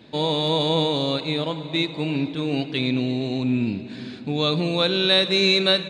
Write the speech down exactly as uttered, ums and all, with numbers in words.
ربكم توقنون وهو الذي مد